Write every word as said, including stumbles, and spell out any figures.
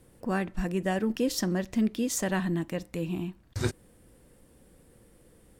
Quad भागीदारों के समर्थन की सराहना करते हैं।